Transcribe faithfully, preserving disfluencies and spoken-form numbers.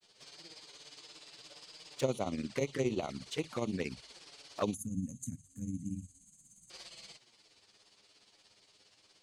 Cho rằng cái cây làm chết con mình, ông Xuân đã chặt cây đi.